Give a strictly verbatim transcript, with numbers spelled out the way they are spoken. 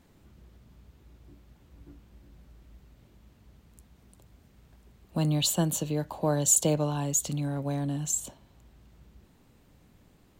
When your sense of your core is stabilized in your awareness,